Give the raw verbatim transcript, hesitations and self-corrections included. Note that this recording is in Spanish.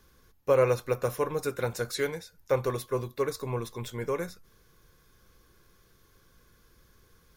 Para las plataformas de transacciones, tanto los productores como los consumidores